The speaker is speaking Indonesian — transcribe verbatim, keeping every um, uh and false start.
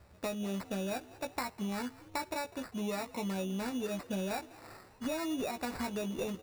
ten U S dollar, tepatnya empat ratus dua koma lima U S dollar, yang di atas harga di M